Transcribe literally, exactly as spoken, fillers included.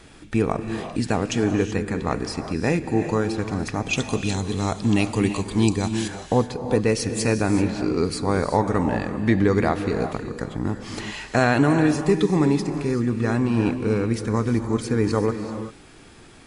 Pilav, izdavačeva biblioteka dvadeseti vek, u kojoj je Svetlana Slapšak objavila nekoliko knjiga od pedeset sedam iz svoje ogromne bibliografije, da tako kažem. Na Univerzitetu humanistike u Ljubljani vi ste vodili kurseve iz oblasti